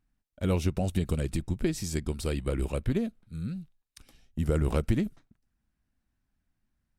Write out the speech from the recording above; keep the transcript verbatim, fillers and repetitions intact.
Alors je pense bien qu'on a été coupé. Si c'est comme ça, il va le rappeler. Hmm. Il va le rappeler.